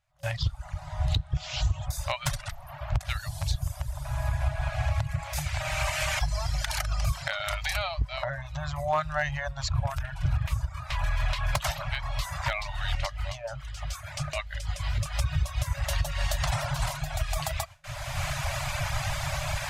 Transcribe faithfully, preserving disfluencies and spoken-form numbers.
Thanks. Oh, there we go. Uh, Leo, uh, Alright, there's one right here in this corner. Okay. I don't know where you're talking about. Yeah. Okay.